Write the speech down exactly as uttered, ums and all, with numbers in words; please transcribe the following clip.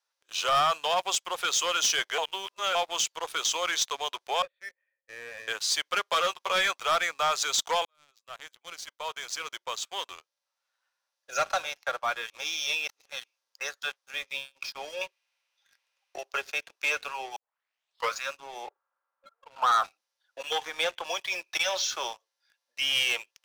Já novos professores chegando, novos professores tomando posse, é, se preparando para entrarem nas escolas na rede municipal de ensino de Passo Fundo. Exatamente, Carvalho. E desde dois mil e vinte e um, o prefeito Pedro fazendo uma, um movimento muito intenso de